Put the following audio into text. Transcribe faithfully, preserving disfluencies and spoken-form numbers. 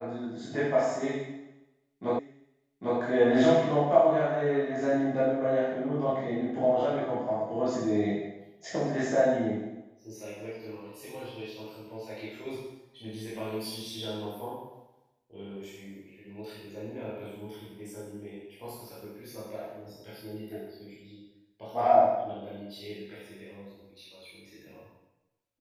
de, de se dépasser. Donc, donc euh, les gens qui n'ont pas regardé les animes de la même manière que nous, donc ils ne pourront jamais comprendre. Pour eux, c'est des... comme des dessins animés. C'est ça, exactement. Et tu sais, moi, je suis en train de penser à quelque chose. Je me disais, par exemple, si, si j'ai un enfant, euh, je, lui- je vais lui montrer des animés à la place de lui montrer des dessins animés. Je pense que ça peut plus l'impact dans sa personnalité, ce que tu dis. Partager des Voilà. valeurs d'amitié, de persévérance, de motivation, et cetera.